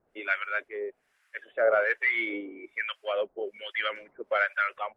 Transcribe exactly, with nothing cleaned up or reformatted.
y la verdad que eso se agradece y siendo jugador pues motiva mucho para entrar al campo